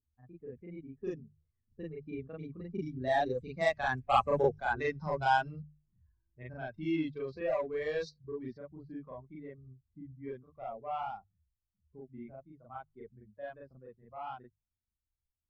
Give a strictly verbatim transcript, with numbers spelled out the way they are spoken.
ที่เกิดขึ้นที่ดีขึ้นซึ่งในทีมก็มีผู้เล่นที่ดีอยู่แล้วเหลือเพียงแค่การปรับระบบการเล่นเท่านั้นในขณะที่โจเซ่อัลเวสบรูวิชผู้ซื้อของทีมทีมเยือนก็กล่าวว่าโชคดีครับที่สามารถเก็บหนึ่งแต้มได้สำเร็จในบ้าน